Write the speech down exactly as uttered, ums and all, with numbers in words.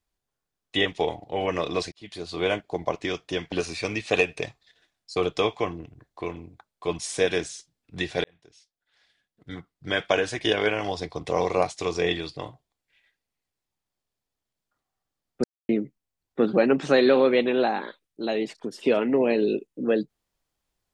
tiempo, o bueno, los egipcios hubieran compartido tiempo, civilización diferente, sobre todo con, con, con seres diferentes. M- Me parece que ya hubiéramos encontrado rastros de ellos, ¿no? Y pues bueno, pues ahí luego viene la, la discusión o el, o el